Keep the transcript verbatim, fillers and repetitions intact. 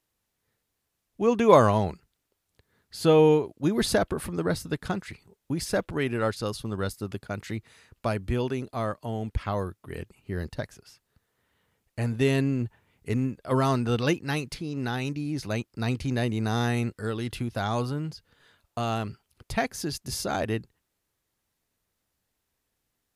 We'll do our own. So we were separate from the rest of the country. We separated ourselves from the rest of the country by building our own power grid here in Texas. And then in around the late nineteen nineties, late nineteen ninety-nine, early two thousands, um, Texas decided